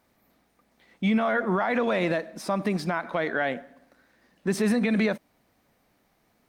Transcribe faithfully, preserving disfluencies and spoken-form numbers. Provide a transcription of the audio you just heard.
You know right away that something's not quite right. This isn't going to be a